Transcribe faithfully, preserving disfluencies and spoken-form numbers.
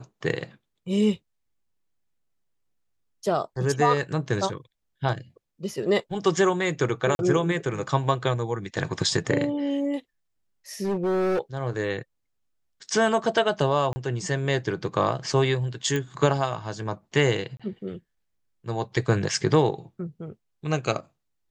って、えー、じゃあ、一番それで、なんて言うんでし下ょう。はい。ですよね。ほんとゼロメートルからゼロメーうん。トルの看板から登るみたいなことしてえて、ー、すごなので、普通の方々は本当にせんメートルとか、そういう本当中腹から始まって、い。うんうん登っていくんですけど、うんうん。なんか、